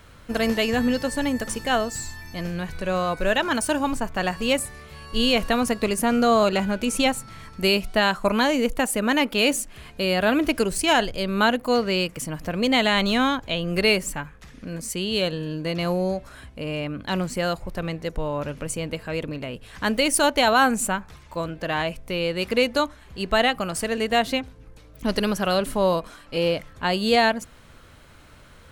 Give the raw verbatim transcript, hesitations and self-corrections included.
treinta y dos minutos Zona Intoxicados en nuestro programa. Nosotros vamos hasta las diez y estamos actualizando las noticias de esta jornada y de esta semana que es eh, realmente crucial en marco de que se nos termina el año e ingresa, sí, el D N U eh, anunciado justamente por el presidente Javier Milei. Ante eso, ATE avanza contra este decreto y para conocer el detalle lo tenemos a Rodolfo eh, Aguiar.